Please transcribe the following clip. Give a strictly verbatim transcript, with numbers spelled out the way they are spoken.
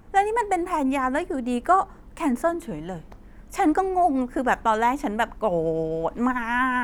แล้วนี่มันเป็นแผนยาวแล้วอยู่ดีก็แคนเซิลเฉยเลยฉันก็งงคือแบบตอนแรกฉันแบบโกรธมาก